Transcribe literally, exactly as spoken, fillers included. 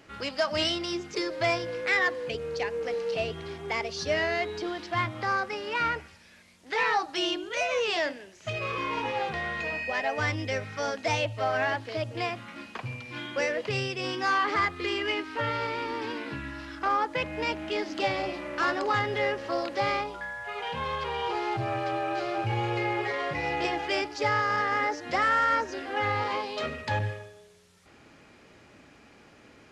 We've got weenies to bake and a big chocolate cake that is sure to attract all the ants. There'll be millions! What a wonderful day for a picnic. We're repeating our happy refrain. Our picnic is gay on a wonderful day. If it just doesn't rain.